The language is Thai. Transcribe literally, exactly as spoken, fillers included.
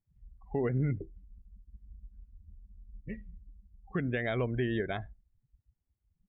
คุณคุณยังอารมณ์ดีอยู่นะ